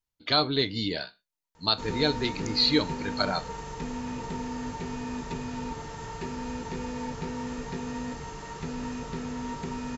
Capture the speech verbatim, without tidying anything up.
Cable guía. Material de ignición preparado.